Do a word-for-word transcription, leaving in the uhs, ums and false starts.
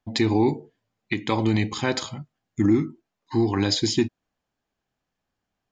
Antero est ordonné prêtre le pour la Société.